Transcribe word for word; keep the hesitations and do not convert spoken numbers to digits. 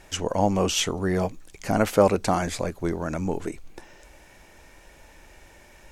were almost surreal. It kind of felt at times like we were in a movie.